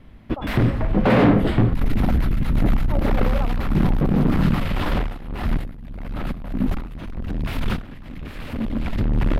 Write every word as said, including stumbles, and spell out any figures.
ก่อนหน้านี้ใครจะไปรู้หรอกว่าทำแบบ